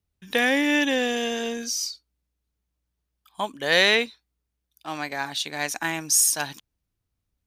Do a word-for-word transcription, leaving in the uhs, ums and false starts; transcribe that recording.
Day it is. Hump day. Oh my gosh, you guys, I am such